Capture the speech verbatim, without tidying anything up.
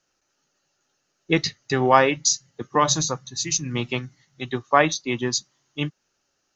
It divides the process of decision-making into five stages, implementation,